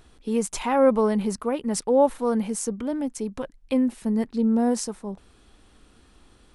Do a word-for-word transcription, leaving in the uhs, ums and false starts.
He is terrible in his greatness, awful in his sublimity, but infinitely merciful.